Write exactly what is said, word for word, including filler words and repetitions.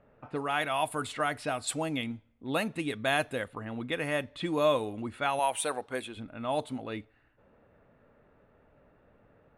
The right, Alford strikes out swinging. Lengthy at bat there for him. We get ahead two oh, and we foul off several pitches, and, and ultimately